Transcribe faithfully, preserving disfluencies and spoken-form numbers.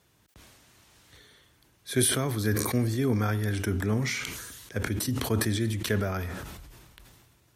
Ce soir, vous êtes conviés au mariage de Blanche, la petite protégée du cabaret.